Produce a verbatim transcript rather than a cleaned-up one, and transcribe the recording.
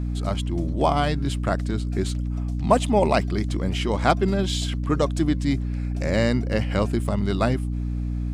as to why this practice is much more likely to ensure happiness, productivity, and a healthy family life